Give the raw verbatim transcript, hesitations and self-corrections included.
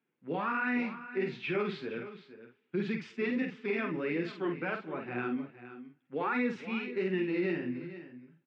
Why is Joseph, whose extended family is from Bethlehem, why is he in an inn